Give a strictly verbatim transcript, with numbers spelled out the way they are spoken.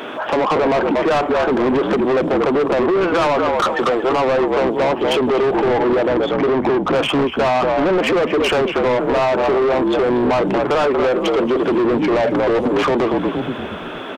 Samochodem Matysia, dwudziesty dwuletnia kobieta wyjeżdżała do akcji benzynowej, w tym ruchu jadąc w kierunku Kraśnika. Wymusiła się przejść na kierującym marki Chrysler, czterdziestodziewięciolatku przodu.